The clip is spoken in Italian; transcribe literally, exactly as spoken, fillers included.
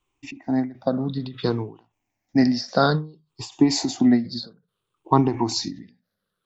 Nidifica nelle paludi di pianura, negli stagni e spesso sulle isole, quando è possibile.